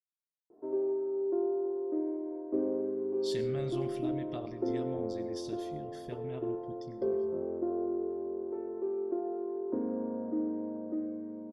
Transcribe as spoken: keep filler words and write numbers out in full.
Ses mains enflammées par les diamants et les saphirs fermèrent le petit livre.